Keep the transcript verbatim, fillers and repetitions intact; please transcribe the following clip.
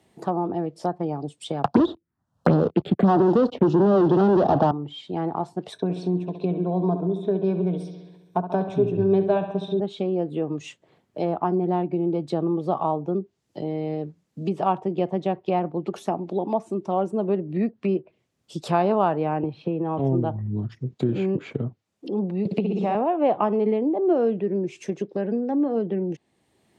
Tamam, evet, zaten yanlış bir şey yapmış. Ee, iki tane de çocuğunu öldüren bir adammış. Yani aslında psikolojisinin çok yerinde olmadığını söyleyebiliriz. Hatta Hı çocuğun hı. mezar taşında şey yazıyormuş. E, anneler gününde canımızı aldın. E, biz artık yatacak yer bulduk, sen bulamazsın tarzında böyle büyük bir hikaye var yani şeyin altında. Allah Allah, çok Hmm, değişikmiş ya. Büyük bir hikaye var ve annelerini de mi öldürmüş, çocuklarını da mı öldürmüş?